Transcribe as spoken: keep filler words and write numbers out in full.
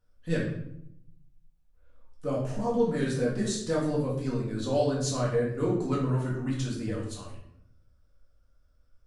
Him. The problem is that this devil of a feeling is all inside and no glimmer of it reaches the outside.